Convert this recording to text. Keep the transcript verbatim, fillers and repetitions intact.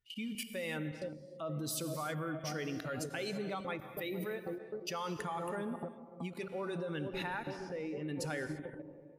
Huge fan of the Survivor trading cards. I even got my favorite, John Cochran. You can order them in packs, say an entire